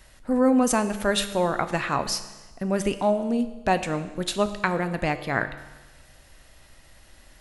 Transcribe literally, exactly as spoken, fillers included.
Her room was on the first floor of the house and was the only bedroom which looked out on the backyard.